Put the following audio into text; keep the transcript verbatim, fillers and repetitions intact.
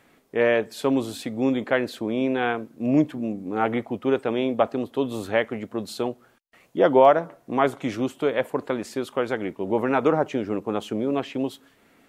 É, somos o segundo em carne suína, muito na agricultura também, batemos todos os recordes de produção. E agora, mais do que justo, é fortalecer os colégios agrícolas. O governador Ratinho Júnior, quando assumiu, nós tínhamos